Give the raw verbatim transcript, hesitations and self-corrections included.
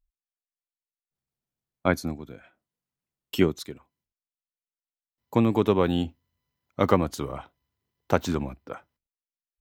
あいつのことで気をつけろ。この言葉に赤松は立ち止まった。